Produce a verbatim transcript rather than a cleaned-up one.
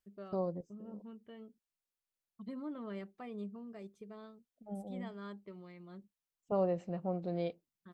だから、そうですうんよ。本当に、食べ物はやっぱり日本が一番好きだうんうん。なって思います。そうですね、本当に。